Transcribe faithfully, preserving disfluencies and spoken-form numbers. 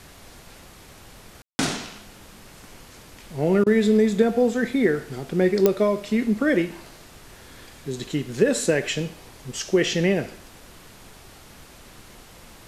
Only reason these dimples are here, not to make it look all cute and pretty, is to keep this section from squishing in.